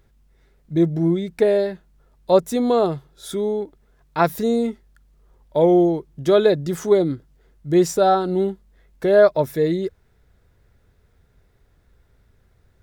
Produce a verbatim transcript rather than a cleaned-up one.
Bebuike otima su afi ojole difuem besanu ke ofeyi